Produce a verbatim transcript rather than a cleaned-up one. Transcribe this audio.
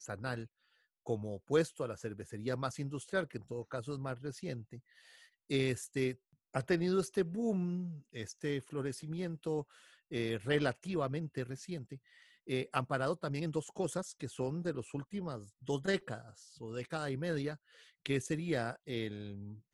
artesanal como opuesto a la cervecería más industrial, que en todo caso es más reciente, este, ha tenido este boom, este florecimiento eh, relativamente reciente, eh, amparado también en dos cosas que son de las últimas dos décadas o década y media, que sería el,